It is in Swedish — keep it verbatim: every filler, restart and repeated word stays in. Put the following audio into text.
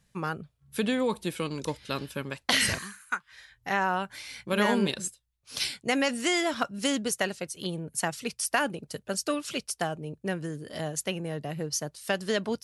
Man. För du åkte ju från Gotland för en vecka sedan. Ja, var det men, ångest? Nej, men vi, vi beställde faktiskt in så här flyttstädning, typ en stor flyttstädning när vi eh, stängde ner det där huset. För att vi har bott